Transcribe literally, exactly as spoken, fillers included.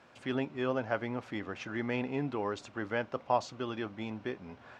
feeling ill and having a fever should remain indoors to prevent the possibility of being bitten